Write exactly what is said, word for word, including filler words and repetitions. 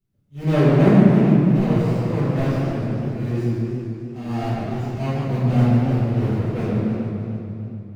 You know, one thing that was so fascinating is uh, is how come down